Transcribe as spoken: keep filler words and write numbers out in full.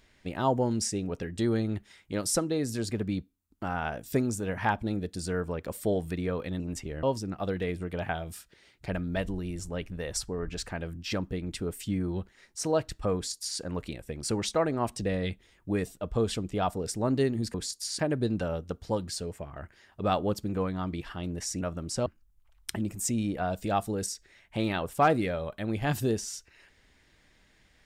the album, seeing what they're doing. You know, some days there's going to be uh, things that are happening that deserve like a full video in and here. And other days we're going to have kind of medleys like this, where we're just kind of jumping to a few select posts and looking at things. So we're starting off today with a post from Theophilus London, whose posts kind of been the, the plug so far about what's been going on behind the scene of themselves. And you can see uh, Theophilus hanging out with five E O, and we have this